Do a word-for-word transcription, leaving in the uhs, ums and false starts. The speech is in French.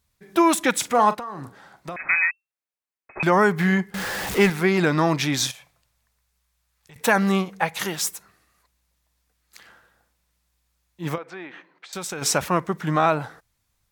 Tout ce que tu peux entendre, dans... il a un but, élever le nom de Jésus et t'amener à Christ. Il va dire, puis ça, ça, ça fait un peu plus mal,